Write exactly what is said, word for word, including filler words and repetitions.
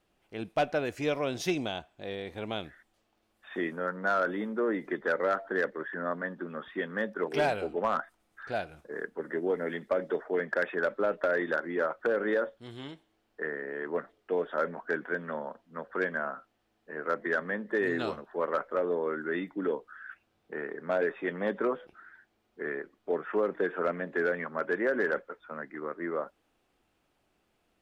el pata de fierro encima, eh, Germán. Sí, no es nada lindo y que te arrastre aproximadamente unos cien metros claro, o un poco más. Claro. Eh, porque, bueno, el impacto fue en Calle La Plata y las vías férreas. Uh-huh. eh, bueno, todos sabemos que el tren no, no frena eh, rápidamente. No. Bueno, fue arrastrado el vehículo eh, más de cien metros. Eh, por suerte solamente daños materiales, la persona que iba arriba